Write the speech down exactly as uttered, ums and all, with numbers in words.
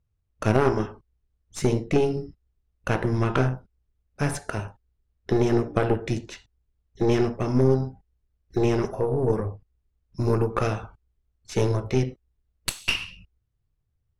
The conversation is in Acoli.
karama, ceng ting, kato maka, paska, nino pa lutic, nino pa mon, nino ouro, muluka, ceng otit.